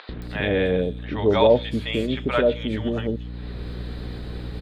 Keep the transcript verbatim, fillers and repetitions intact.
é, jogar, jogar o suficiente para atingir um ranking.